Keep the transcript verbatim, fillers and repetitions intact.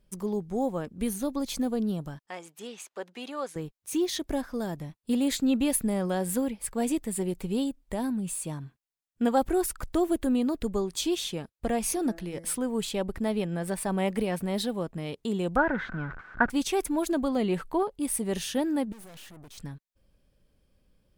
с голубого, безоблачного неба. А здесь, под березой, тише прохлада, и лишь небесная лазурь сквозит из-за ветвей там и сям. На вопрос, кто в эту минуту был чище, поросенок ли, слывущий обыкновенно за самое грязное животное, или барышня, отвечать можно было легко и совершенно безошибочно.